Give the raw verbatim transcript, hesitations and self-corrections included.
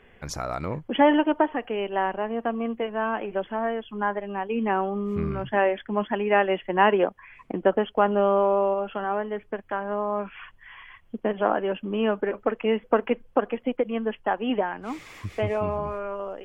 cansada, ¿no? Pues ¿sabes lo que pasa? Que la radio también te da, y lo sabes, una adrenalina, un, mm. o sea, es como salir al escenario. Entonces cuando sonaba el despertador y pensaba, Dios mío, pero ¿por qué, por qué, por qué estoy teniendo esta vida, no? Pero